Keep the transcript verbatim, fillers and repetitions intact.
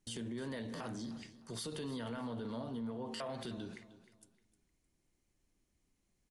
Monsieur Lionel Tardy pour soutenir l'amendement numéro quarante-deux.